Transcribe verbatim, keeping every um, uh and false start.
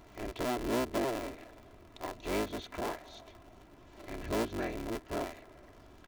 into that new day of Jesus Christ, in whose name we pray.